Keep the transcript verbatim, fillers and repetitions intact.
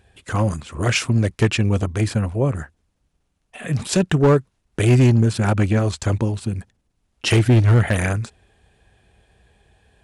Collins rushed from the kitchen with a basin of water, and set to work bathing Miss Abigail's temples and chafing her hands.